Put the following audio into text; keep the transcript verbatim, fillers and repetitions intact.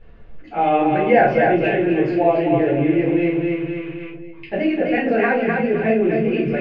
Um, but yes, I think Chapin would slot in here immediately. I think it depends on how you view the Penguins' needs.